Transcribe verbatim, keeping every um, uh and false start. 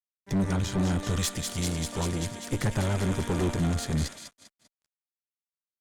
Τη μεγάλωσε μια τουριστική πόλη ή καταλάβαινε το πολύτιμο μας είναι.